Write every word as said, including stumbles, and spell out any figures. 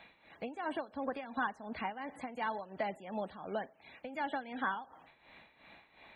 林教授通过电话从台湾参加我们的节目讨论。林教授您好。